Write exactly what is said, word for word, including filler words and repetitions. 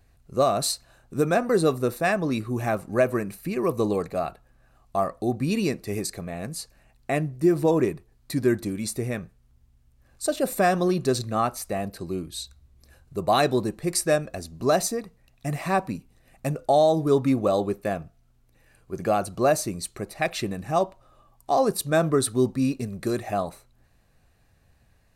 Thus, the members of the family who have reverent fear of the Lord God are obedient to His commands and devoted to their duties to Him. Such a family does not stand to lose. The Bible depicts them as blessed and happy, and all will be well with them. With God's blessings, protection, and help, all its members will be in good health.